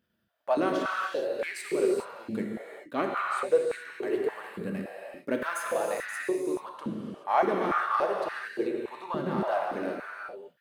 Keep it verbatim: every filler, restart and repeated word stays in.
பலாஷாத்த பேசுவரத்து பூக்கள் காற்றின் சுடர் என்று அழைக்கப்படுகின்றன. பிரகாசமான சிவப்பு மற்றும் ஆழமான ஆரஞ்சு நிறங்களின் பொதுவான ஆதாரங்களாகும்.